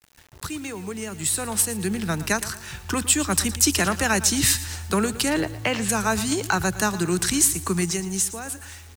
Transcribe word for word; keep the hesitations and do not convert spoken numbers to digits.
Primée aux Molières du Seul en scène deux mille vingt-quatre, clôture un triptyque à l'impératif dans lequel Elsa Ravi, avatar de l'autrice et comédienne niçoise,